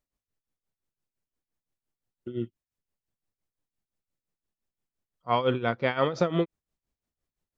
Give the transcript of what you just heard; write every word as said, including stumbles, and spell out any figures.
إمم. هاقول لك، يعني مثلًا مم